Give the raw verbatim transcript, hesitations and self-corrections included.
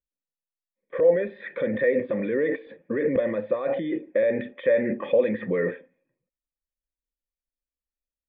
Promise contains some lyrics written by Masaki and Jen Hollingsworth.